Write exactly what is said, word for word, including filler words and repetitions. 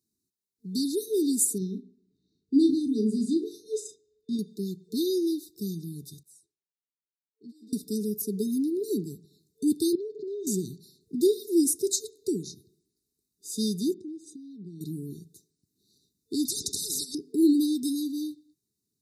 Бежала лиса, но ворон зазевалась и попала в колодец. Воды в колодце было немного, утонуть нельзя, да и выскочить тоже. Сидит лиса, горюет. Идет козел, умная голова.